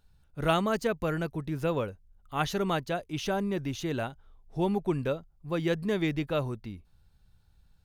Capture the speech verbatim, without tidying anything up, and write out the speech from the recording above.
रामाच्या पर्णकुटीजवळ आश्रमाच्या ईशान्य दिशेला होमकुंड व यज्ञवेदिका होती.